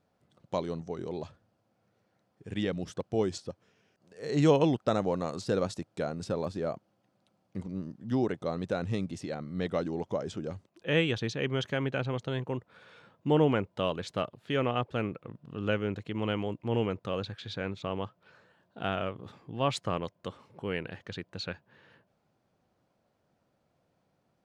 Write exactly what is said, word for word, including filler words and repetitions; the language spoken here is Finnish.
paljon voi olla riemusta poissa. Ei ole ollut tänä vuonna selvästikään sellaisia niin kuin juurikaan mitään henkisiä megajulkaisuja. Ei, ja siis ei myöskään mitään sellaista niin kuin monumentaalista. Fiona Applen levyn teki monen monumentaaliseksi sen saama ää, vastaanotto kuin ehkä sitten se